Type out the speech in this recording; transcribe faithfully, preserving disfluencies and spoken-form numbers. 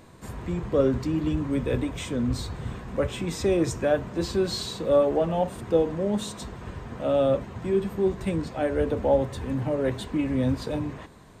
people dealing with addictions, but she says that this is uh, one of the most uh, beautiful things I read about in her experience. And